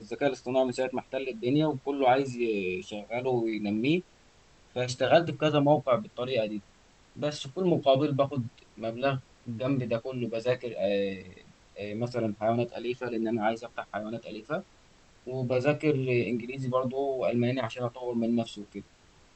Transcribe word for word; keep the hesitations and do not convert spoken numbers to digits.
الذكاء الاصطناعي من ساعة ما احتل الدنيا وكله عايز يشغله وينميه. فاشتغلت في كذا موقع بالطريقة دي، بس في المقابل باخد مبلغ جنب ده كله. بذاكر آه، آه، مثلا حيوانات أليفة لأن أنا عايز أفتح حيوانات أليفة، وبذاكر إنجليزي برضه وألماني عشان أطور من نفسي وكده.